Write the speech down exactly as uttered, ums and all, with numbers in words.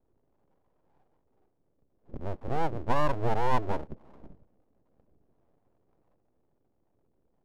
Вопрос Барби Роберт.